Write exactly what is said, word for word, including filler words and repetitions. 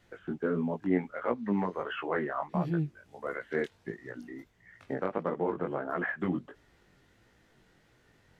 السنتين الماضيين غض النظر شوي عن بعض الممارسات يلي يعني تعتبر بوردر لاين على الحدود